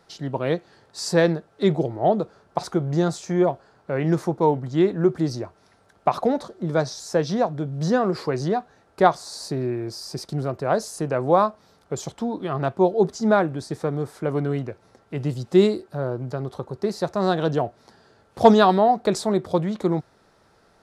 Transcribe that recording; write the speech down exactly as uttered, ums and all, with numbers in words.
équilibrée, saine et gourmande, parce que bien sûr, euh, il ne faut pas oublier le plaisir. Par contre, il va s'agir de bien le choisir, car c'est ce qui nous intéresse, c'est d'avoir euh, surtout un apport optimal de ces fameux flavonoïdes et d'éviter, euh, d'un autre côté, certains ingrédients. Premièrement, quels sont les produits que l'on